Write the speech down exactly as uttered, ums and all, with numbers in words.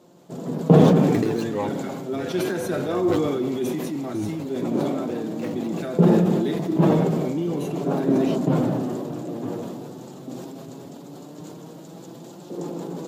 La acestea se adaugă investiții masive în zona de mobilitate electrică, o mie o sută treizeci și patru